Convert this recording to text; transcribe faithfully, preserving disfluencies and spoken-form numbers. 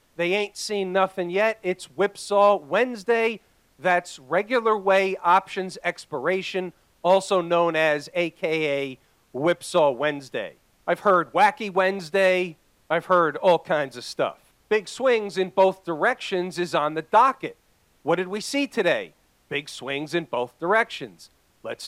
They ain't seen nothing yet. It's Whipsaw Wednesday. That's regular way options expiration, also known as A K A Whipsaw Wednesday. I've heard Wacky Wednesday. I've heard all kinds of stuff. Big swings in both directions is on the docket. What did we see today? Big swings in both directions. Let's